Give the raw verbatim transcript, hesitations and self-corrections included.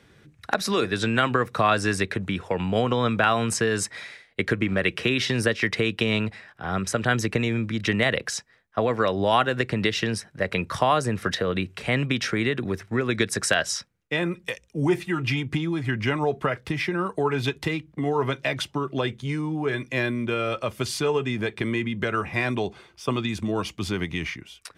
Absolutely. There's a number of causes. It could be hormonal imbalances. It could be medications that you're taking. Um, sometimes it can even be genetics. However, a lot of the conditions that can cause infertility can be treated with really good success. And with your G P, with your general practitioner, or does it take more of an expert like you and, and uh, a facility that can maybe better handle some of these more specific issues?